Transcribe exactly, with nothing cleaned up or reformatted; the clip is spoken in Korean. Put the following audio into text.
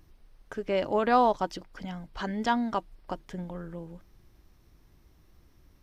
그게 어려워가지고 그냥 반장갑 같은 걸로